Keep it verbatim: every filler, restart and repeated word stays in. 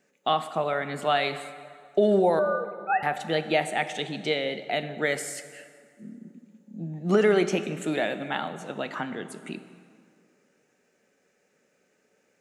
off color in his life, or I have to be like, yes, actually he did, and risk literally taking food out of the mouths of like hundreds of people.